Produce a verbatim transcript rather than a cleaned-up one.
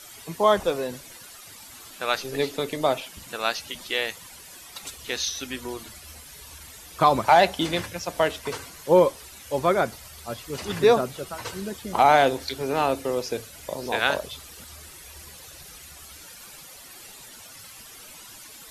Não importa, velho. Relaxa, que estão aqui embaixo. Relaxa que que é. Que é submundo. Calma. Ah, é aqui, vem pra essa parte aqui. Ô, ô vagabundo. Acho que você já tá vindo aqui. Ah, eu não consigo fazer nada pra você. Fala, não, pode.